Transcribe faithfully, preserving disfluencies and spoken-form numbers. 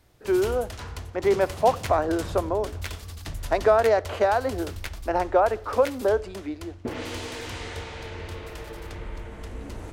døde, men det er med frugtbarhed som mål. Han gør det af kærlighed, men han gør det kun med din vilje.